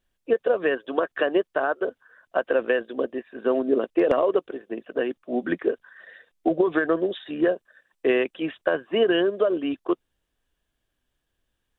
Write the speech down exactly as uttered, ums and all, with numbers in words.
E através de uma canetada, através de uma decisão unilateral da Presidência da República, o governo anuncia é, que está zerando a alíquota